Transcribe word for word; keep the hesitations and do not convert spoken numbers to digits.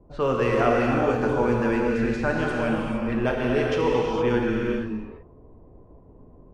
De Abrimú, esta joven de veintiséis años, bueno, el, el hecho ocurrió el